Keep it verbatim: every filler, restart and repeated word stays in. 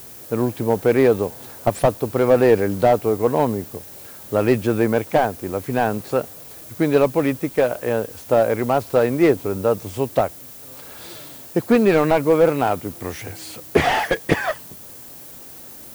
nell'ultimo periodo ha fatto prevalere il dato economico, la legge dei mercati, la finanza, e quindi la politica è, sta, è rimasta indietro, è andata sott'acqua e quindi non ha governato il processo.